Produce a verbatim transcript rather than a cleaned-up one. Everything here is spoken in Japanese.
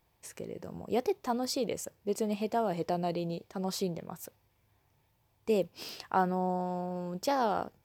ですけれども、やってて楽しいです。別に下手は下手なりに楽しんでます。で、あのー、じゃあ